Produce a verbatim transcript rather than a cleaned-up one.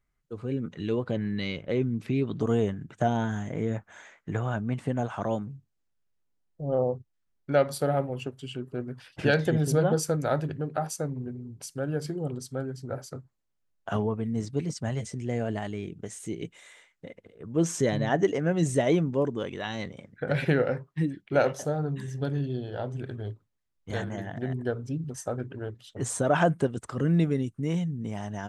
فيلم اللي هو كان قايم فيه بدورين بتاع ايه، اللي هو مين فينا الحرامي. اه لا بصراحة ما شفتش الفيلم. يعني انت شفتش الفيلم بالنسبة لك ده؟ مثلا عادل امام احسن من اسماعيل ياسين ولا اسماعيل ياسين احسن؟ هو بالنسبه لي اسماعيل ياسين لا يعلى عليه، بس بص يعني مم. عادل امام الزعيم برضه يا جدعان يعني انت. ايوه. لا بصراحة انا بالنسبة لي عادل امام. يعني يعني الاتنين جامدين بس عادل امام بصراحة. الصراحه انت بتقارني بين اتنين يعني.